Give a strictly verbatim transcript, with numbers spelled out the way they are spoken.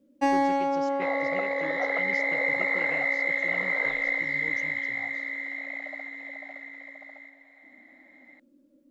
Tots aquests aspectes negatius han estat arreplegats i fonamentats en molts mitjans.